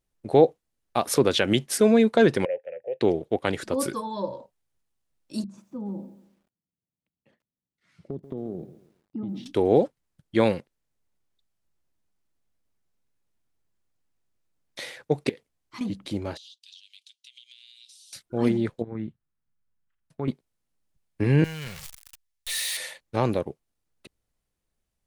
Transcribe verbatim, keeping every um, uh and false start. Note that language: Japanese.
ご。あ、そうだ。じゃあみっつ思い浮かべてもらおうかな。ごと他に2 ごつ。といちとごといちとよん。OK。はい。いきました。ほいほい。ほい。うーん。なんだろう。